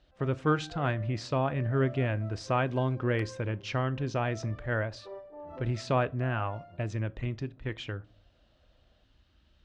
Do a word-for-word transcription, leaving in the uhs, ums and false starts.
For the first time he saw in her again the sidelong grace that had charmed his eyes in Paris, but he saw it now as in a painted picture.